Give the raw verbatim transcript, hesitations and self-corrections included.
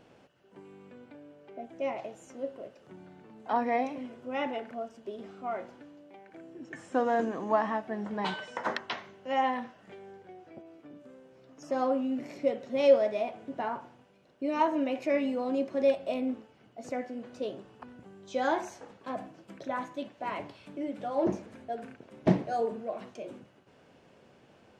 Like that, it's liquid. Okay. And grab it, it's supposed to be hard. So then what happens next? Uh, so you should play with it, but you have to make sure you only put it in a certain thing. Just a plastic bag. If you don't, it'll, it'll rotten.